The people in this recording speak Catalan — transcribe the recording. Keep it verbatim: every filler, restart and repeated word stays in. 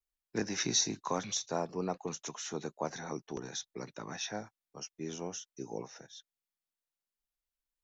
L'edifici consta d'una construcció de quatre altures, planta baixa, dos pisos i golfes.